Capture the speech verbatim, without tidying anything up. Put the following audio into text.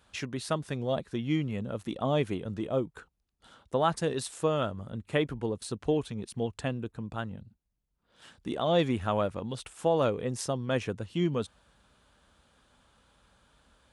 should be something like the union of the ivy and the oak. The latter is firm and capable of supporting its more tender companion. The ivy, however, must follow in some measure the humours